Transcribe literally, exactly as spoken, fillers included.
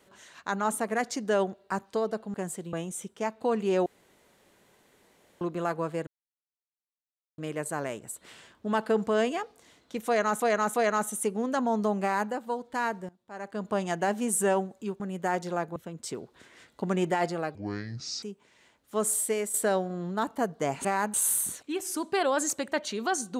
a nossa gratidão a toda a comunidade canceriense que acolheu o Clube Lagoa Vermelha Azaleias. Uma campanha que foi a, nossa, foi, a nossa, foi a nossa segunda mondongada voltada para a campanha da visão e a comunidade Lagoa Infantil. Comunidade lagoense, vocês são nota dez. E superou as expectativas do